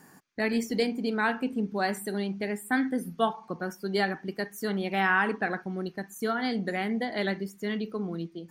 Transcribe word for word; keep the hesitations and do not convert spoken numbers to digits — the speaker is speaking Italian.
Per gli studenti di marketing può essere un interessante sbocco per studiare applicazioni reali per la comunicazione, il brand e la gestione di community.